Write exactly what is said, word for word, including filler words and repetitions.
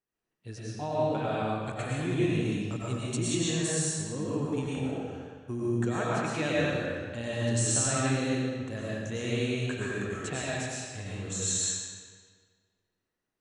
is all about a community of indigenous local people who got together and decided that they could protect and restore